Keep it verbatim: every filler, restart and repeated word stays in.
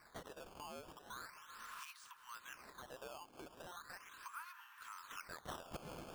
He's the one that